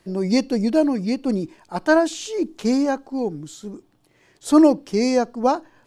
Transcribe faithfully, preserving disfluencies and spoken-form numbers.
の家とユダの家とに新しい契約を結ぶ。その契約は